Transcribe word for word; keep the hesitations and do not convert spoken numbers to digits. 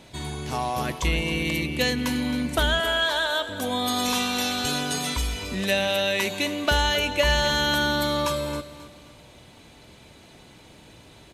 Thọ trì kinh pháp hoa, lời kinh bay cao.